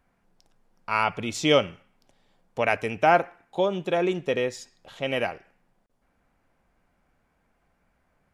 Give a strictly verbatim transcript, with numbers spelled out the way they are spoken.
a prisión por atentar contra el interés general.